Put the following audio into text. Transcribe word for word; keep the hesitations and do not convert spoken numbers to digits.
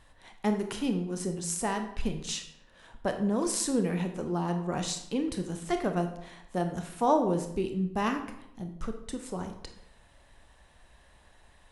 and the king was in a sad pinch. But no sooner had the lad rushed into the thick of it than the foe was beaten back and put to flight.